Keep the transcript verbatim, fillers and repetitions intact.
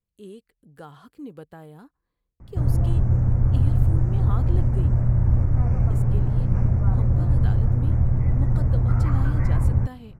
ایک گاہک نے بتایا کہ اس کے ایئر فون میں آگ لگ گئی۔ اس کے لیے ہم پر عدالت میں مقدمہ چلایا جا سکتا ہے۔